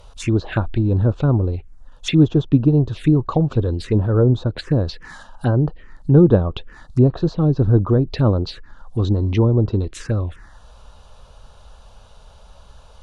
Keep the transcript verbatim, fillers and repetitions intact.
She was happy in her family. She was just beginning to feel confidence in her own success, and, no doubt, the exercise of her great talents was an enjoyment in itself.